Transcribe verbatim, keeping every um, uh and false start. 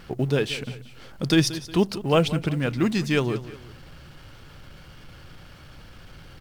удача. То есть тут важный пример. Люди делают